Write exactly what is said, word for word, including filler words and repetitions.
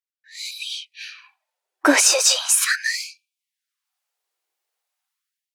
ご主人様。